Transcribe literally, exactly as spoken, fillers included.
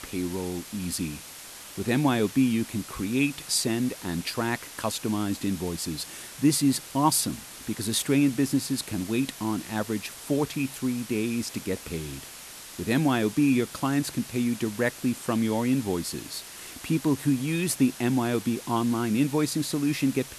payroll easy. With M Y O B, you can create, send, and track customized invoices. This is awesome because Australian businesses can wait on average forty-three days to get paid. With M Y O B, your clients can pay you directly from your invoices. People who use the M Y O B online invoicing solution get